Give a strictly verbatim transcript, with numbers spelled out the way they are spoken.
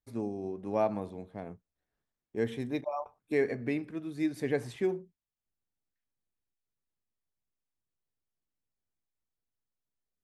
do, do Amazon, cara. Eu achei legal, porque é bem produzido. Você já assistiu?